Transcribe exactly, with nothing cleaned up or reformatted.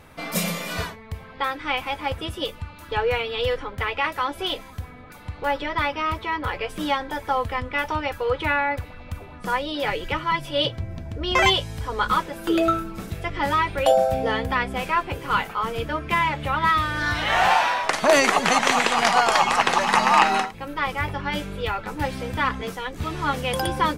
但係喺睇之前，有樣嘢要同大家講先。為咗大家將來嘅私隱得到更加多嘅保障，所以由而家開始 ，MeWe 同埋 Odyssey， 即係 Library 兩大社交平台，我哋都加入咗啦。嘿，恭喜恭喜恭喜！咁大家就可以自由咁去選擇你想觀看嘅資訊，